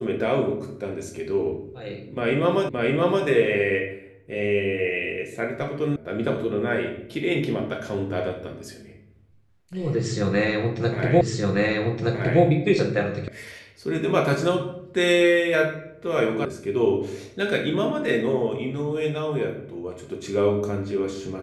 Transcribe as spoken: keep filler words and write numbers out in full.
含めて青を送ったんですけど、はい。まあ今まで、まあ今まで、えーされたことの、見たことのない、綺麗に決まったカウンターだったんですよね。そうですよね。本当なんか、はい。僕もびっくりしちゃったような時。それでまあ立ち直ってやっとはよかったんですけど、なんか今までの井上尚弥とはちょっと違う感じはします。